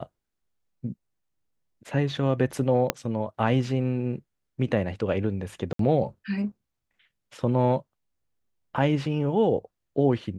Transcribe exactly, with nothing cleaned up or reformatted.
最初は別のその愛人みたいな人がいるんですけども、はい。その愛人を王妃